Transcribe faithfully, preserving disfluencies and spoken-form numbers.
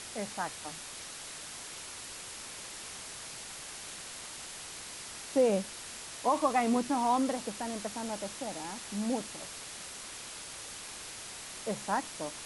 Exacto. Sí. Ojo que hay muchos hombres que están empezando a tejer, ¿ah? Muchos. Exacto.